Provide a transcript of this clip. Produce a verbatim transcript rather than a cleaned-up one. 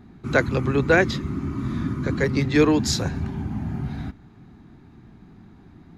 Так наблюдать, как они дерутся.